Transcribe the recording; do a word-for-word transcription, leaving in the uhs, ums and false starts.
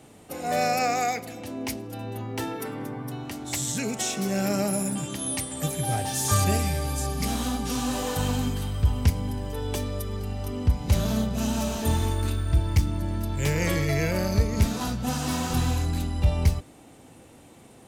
Everybody sings. Labak, Labak, hey, hey. Labak.